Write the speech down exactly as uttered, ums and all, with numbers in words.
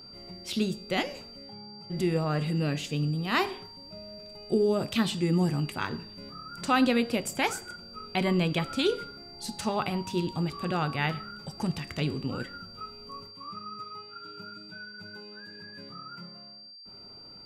sliten, du har humörsvingningar och kanske du är morgonkvalm. Ta en graviditetstest. Är den negativ så ta en till om ett par dagar och kontakta jordmor.